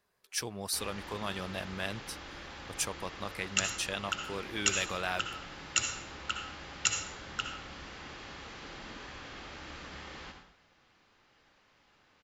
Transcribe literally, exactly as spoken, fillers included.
csomószor, amikor nagyon nem ment a csapatnak egy meccsen, akkor ő legalább